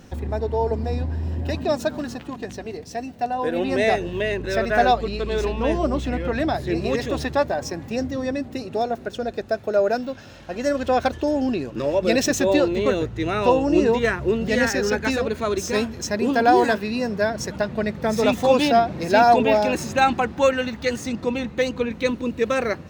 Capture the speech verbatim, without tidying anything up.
Afirmando todos los medios que hay que avanzar con el sentido de urgencia. Mire, se han instalado pero viviendas. Un mes, un mes, se han instalado. Y, y, un no, mes, no, si no hay problema. Sí, y, y de esto se trata. Se entiende, obviamente, y todas las personas que están colaborando, aquí tenemos que trabajar todos unidos. No, y en ese sentido, todos unidos, estimado, todos unidos. Un día, un día en, ese en una sentido, casa prefabricada. Se, se han instalado las viviendas, se están conectando la fosa, el agua. cinco mil que necesitaban para el pueblo, el Irquén cinco mil, Penco, el Irquén Punteparra.